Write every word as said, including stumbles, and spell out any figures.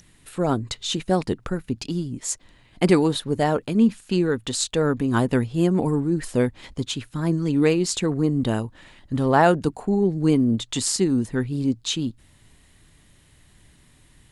front, she felt at perfect ease, and it was without any fear of disturbing either him or Reuther that she finally raised her window and allowed the cool wind to soothe her heated cheek.